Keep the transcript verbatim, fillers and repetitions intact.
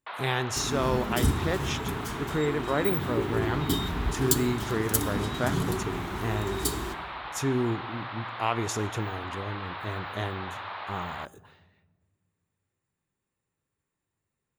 And so I pitched the creative writing program to the creative writing faculty, and to obviously to my enjoyment, and and uh,